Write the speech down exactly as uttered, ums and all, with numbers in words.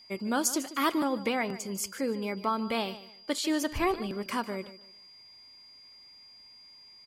most of Admiral Barrington's crew near Bombay, but she was apparently recovered.